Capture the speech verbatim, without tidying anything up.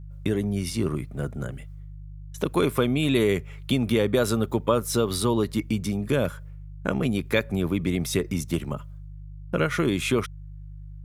иронизирует над нами. С такой фамилией кинги обязаны купаться в золоте и деньгах, а мы никак не выберемся из дерьма. Хорошо еще,